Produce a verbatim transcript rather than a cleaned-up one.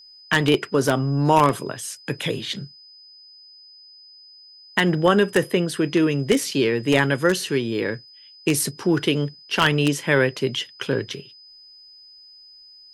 and it was a marvelous occasion. And one of the things we're doing this year, the anniversary year, is supporting Chinese heritage clergy.